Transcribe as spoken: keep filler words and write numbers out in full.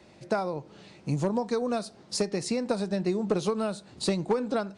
El Estado informó que unas setecientas setenta y una personas se encuentran